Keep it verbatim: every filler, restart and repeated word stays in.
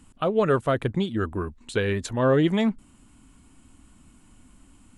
I wonder if I could meet your group, say tomorrow evening?